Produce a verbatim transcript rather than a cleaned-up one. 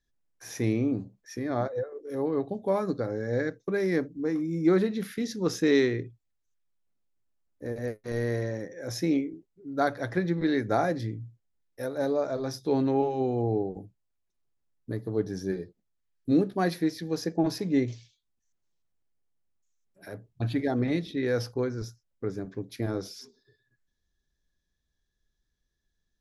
Sim, sim, ó, eu, eu, eu concordo, cara. É por aí. É- e hoje é difícil você, é, assim, dar a credibilidade, ela, ela, ela se tornou, como é que eu vou dizer? Muito mais difícil de você conseguir. Antigamente, as coisas, por exemplo, tinha as,